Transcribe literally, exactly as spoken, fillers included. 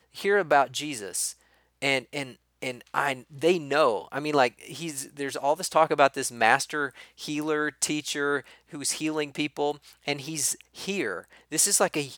hear about Jesus, and and and I they know. I mean, like he's there's all this talk about this master healer, teacher who's healing people, and he's here. This is like a